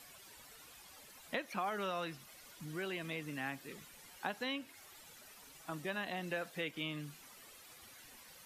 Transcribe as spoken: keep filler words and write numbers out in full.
It's hard with all these really amazing actors. I think I'm gonna end up picking